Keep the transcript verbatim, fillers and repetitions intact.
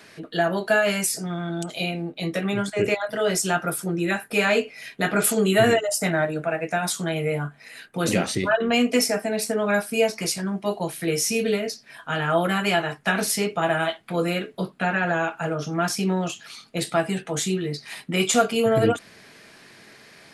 La boca es, mm, en, en términos de Sí. teatro, es la profundidad que hay, la profundidad Ujú. del escenario, para que te hagas una idea. Pues Ya, sí. normalmente se hacen escenografías que sean un poco flexibles a la hora de adaptarse para poder optar a, la- a los máximos espacios posibles. De hecho, aquí uno de Ujú. los